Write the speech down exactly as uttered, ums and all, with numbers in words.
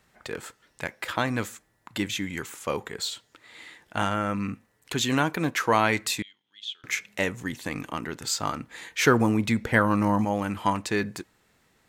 that kind of gives you your focus. Um, because you're not going to try to research everything under the sun. Sure, when we do paranormal and haunted